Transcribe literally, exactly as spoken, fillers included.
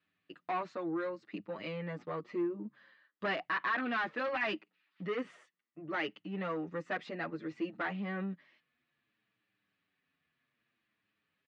also reels people in as well too. But I, I don't know. I feel like this, like, you know, reception that was received by him